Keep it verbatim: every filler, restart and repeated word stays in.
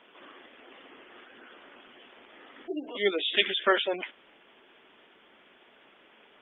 You're the sickest person.